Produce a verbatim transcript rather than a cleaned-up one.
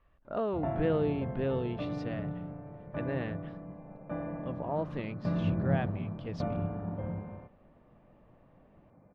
"Oh, Billy, Billy," she said. And then, of all things, she grabbed me and kissed me.